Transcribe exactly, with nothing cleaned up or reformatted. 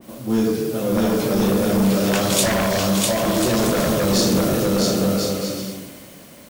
with uh, with uh,